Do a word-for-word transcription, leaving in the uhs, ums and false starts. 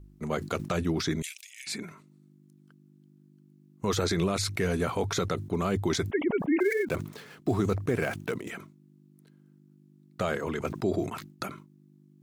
vaikka tajusin ja tiesin. Osasin laskea ja hoksata, kun aikuiset tekivät virheitä, puhuivat perättömiä. Tai olivat puhumatta.